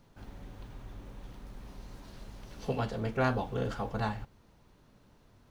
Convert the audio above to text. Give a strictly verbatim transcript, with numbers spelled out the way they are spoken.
ผมอาจจะไม่กล้าบอกเลิกเขาก็ได้